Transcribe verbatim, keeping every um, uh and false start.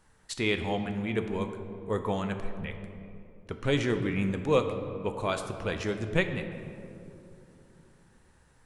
stay at home and read a book, or go on a picnic. The pleasure of reading the book will cost the pleasure of the picnic.